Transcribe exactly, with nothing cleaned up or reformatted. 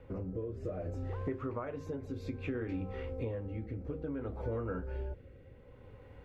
on both sides. They provide a sense of security, and you can put them in a corner.